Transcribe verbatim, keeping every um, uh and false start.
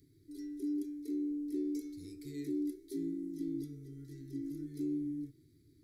Take it to